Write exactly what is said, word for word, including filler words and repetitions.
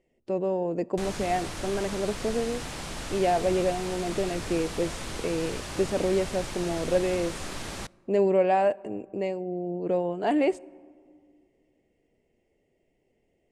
todo de cómo se han- están manejando los procesos y ya va a llegar un momento en el que pues eh, desarrolla esas como redes neurola- neuronales